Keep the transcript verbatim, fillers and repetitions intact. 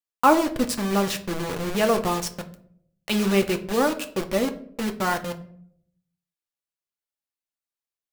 I will put some lunch for you in the yellow basket, and you may dig worms or berries in the garden.